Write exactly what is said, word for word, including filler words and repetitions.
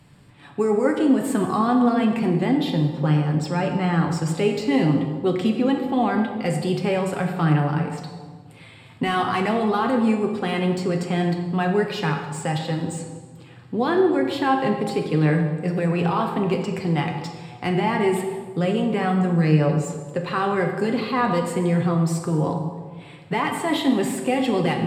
We're working with some online convention plans right now, so stay tuned. We'll keep you informed as details are finalized. Now, I know a lot of you were planning to attend my workshop sessions. One workshop in particular is where we often get to connect, and that is laying down the rails, the power of good habits in your home school. That session was scheduled at